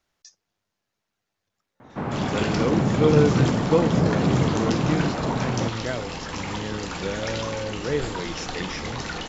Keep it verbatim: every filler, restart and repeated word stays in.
The locals and golfers were used to hang out near the railway station.